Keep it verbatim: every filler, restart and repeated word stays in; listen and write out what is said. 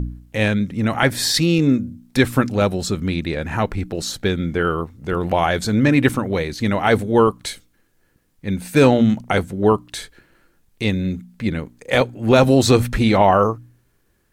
And, you know, I've seen different levels of media and how people spend their their lives in many different ways. You know, I've worked in film. I've worked in, you know, levels of P R.